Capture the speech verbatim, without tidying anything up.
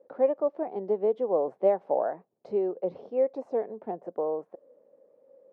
Critical for individuals, therefore, to adhere to certain principles